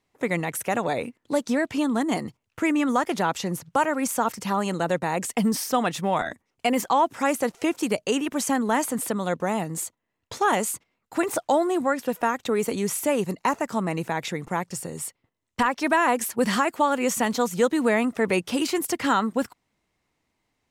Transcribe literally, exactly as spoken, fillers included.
for your next getaway, like European linen, premium luggage options, buttery soft Italian leather bags, and so much more. And is all priced at fifty to eighty percent less than similar brands. Plus, Quince only works with factories that use safe and ethical manufacturing practices. Pack your bags with high-quality essentials you'll be wearing for vacations to come with